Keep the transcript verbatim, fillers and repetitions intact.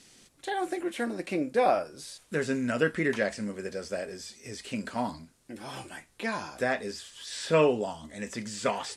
Which I don't think Return of the King does. There's another Peter Jackson movie that does that, is, is King Kong. Oh my God. That is so long, and it's exhausting.